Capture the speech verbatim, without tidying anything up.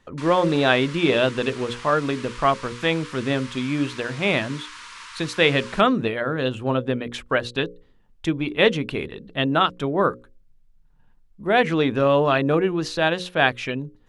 grown the idea that it was hardly the proper thing for them to use their hands, since they had come there, as one of them expressed it, to be educated and not to work. Gradually, though, I noted with satisfaction